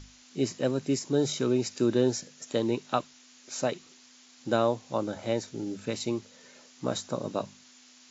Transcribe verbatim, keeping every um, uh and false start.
It's advertisement showing students standing upside down on their hands when refreshing, much talked about.